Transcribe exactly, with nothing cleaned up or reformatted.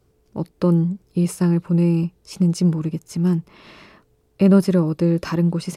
어떤 일상을 보내시는진 모르겠지만 에너지를 얻을 다른 곳이